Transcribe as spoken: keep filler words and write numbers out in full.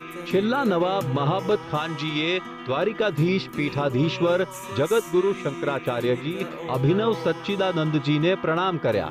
છેલ્લા નવાબ મહાબત ખાનજીએ દ્વારિકાધીશ પીઠાધીશ્વર જગતગુરુ શંકરાચાર્યજી અભિનવ સચ્ચિદાનંદજીને પ્રણામ કર્યા.